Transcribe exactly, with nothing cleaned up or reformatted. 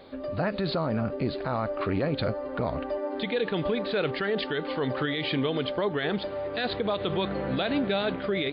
That designer is our Creator, God. To get a complete set of transcripts from Creation Moments programs, ask about the book Letting God Create